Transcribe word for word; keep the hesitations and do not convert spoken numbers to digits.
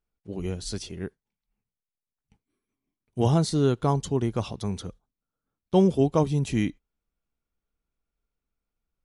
五月十七日，武汉市刚出了一个好政策，东湖高新区